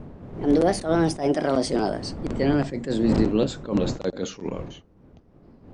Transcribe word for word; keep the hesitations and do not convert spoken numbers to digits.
Ambdues solen estar interrelacionades i tenen efectes visibles com les taques solars.